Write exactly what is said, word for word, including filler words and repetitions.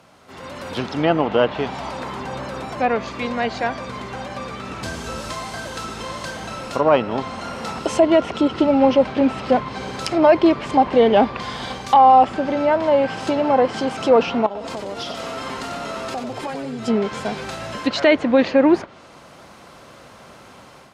Джентльмены удачи. Хороший фильм, а еще? Про войну. Советские фильмы уже, в принципе, многие посмотрели. А современные фильмы российские очень мало хороших. Там буквально единицы. Вы читаете больше русских?